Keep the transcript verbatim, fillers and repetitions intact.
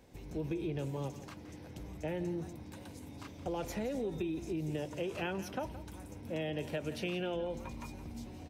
will be in a mug, and a latte will be in an eight ounce cup, and a cappuccino